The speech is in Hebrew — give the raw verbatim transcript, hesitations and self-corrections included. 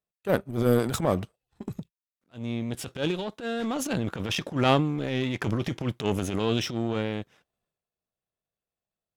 כן, וזה נחמד. אני מצפה לראות uh, מה זה, אני מקווה שכולם uh, יקבלו טיפול טוב, וזה לא איזשהו... Uh...